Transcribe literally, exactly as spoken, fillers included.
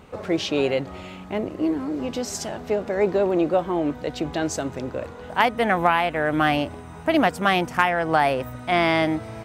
Appreciated. And, you know, you just uh, feel very good when you go home that you've done something good. I've been a rider my, pretty much my entire life, and